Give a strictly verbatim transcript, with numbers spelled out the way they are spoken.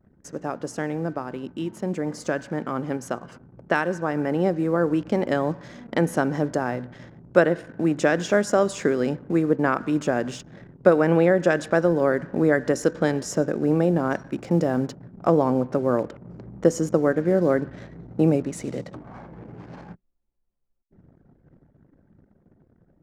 without discerning the body eats and drinks judgment on himself. That is why many of you are weak and ill, and some have died. But if we judged ourselves truly, we would not be judged. But when we are judged by the Lord, we are disciplined so that we may not be condemned along with the world. This is the word of your Lord. You may be seated.